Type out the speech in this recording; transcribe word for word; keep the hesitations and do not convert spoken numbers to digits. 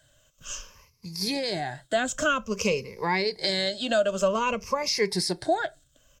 Yeah, that's complicated, right? And, you know, there was a lot of pressure to support